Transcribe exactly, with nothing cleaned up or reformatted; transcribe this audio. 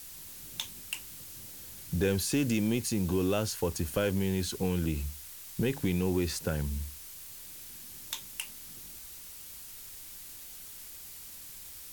Dem say the meeting go last forty-five minutes only. Make we no waste time.